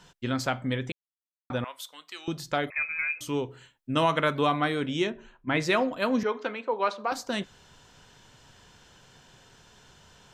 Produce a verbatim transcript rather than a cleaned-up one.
de lançar a primeira temporada, novos conteúdos e tal. Isso não agradou a maioria, mas é um, é um jogo também que eu gosto bastante.